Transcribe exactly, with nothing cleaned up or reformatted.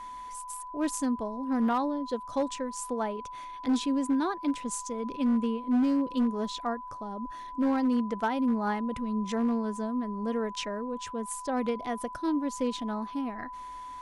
were simple, her knowledge of culture slight, and she was not interested in the New English Art Club, nor in the dividing line between journalism and literature, which was started as a conversational hare.